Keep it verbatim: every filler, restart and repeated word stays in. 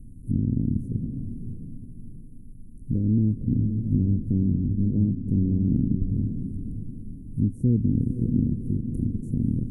They mocked me, and I frowned and walked in my own path, and certainly did my feet then tremble.